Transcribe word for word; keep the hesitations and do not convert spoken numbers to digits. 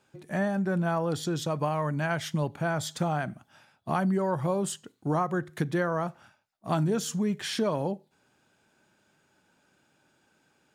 and analysis of our national pastime. I'm your host, Robert Cadera. On this week's show,